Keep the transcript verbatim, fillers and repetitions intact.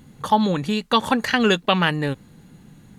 ข้อมูลที่ก็ค่อนข้างลึกประมาณนึง